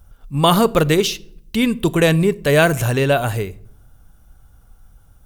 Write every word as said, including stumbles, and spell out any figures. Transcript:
माह प्रदेश तीन तुकड्यांनी तयार झालेला आहे.